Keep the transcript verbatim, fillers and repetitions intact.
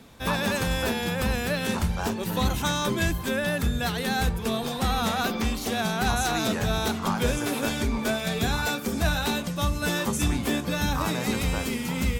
فرحة مثل الأعياد والله تشابه بالهمة يا فنان طلت البداهي